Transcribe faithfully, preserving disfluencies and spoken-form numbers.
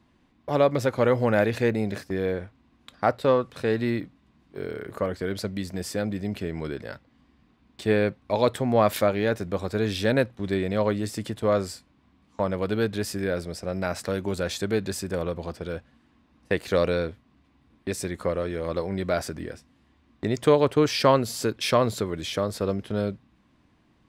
حالا مثلا کارهای هنری خیلی این ریختیه، حتی خیلی کاراکترهای مثلا بیزنسی هم دیدیم که این مدلی هن که آقا تو موفقیتت به خاطر ژنت بوده، یعنی آقا یه چیزی که تو از خانواده بهت رسیده، از مثلا نسل‌های گذشته بهت رسیده، حالا به خاطر تکرار یه سری کارا یا حالا اون یه بحث دیگه است. یعنی تو آقا تو شانس شانس آوردی. شانس حالا میتونه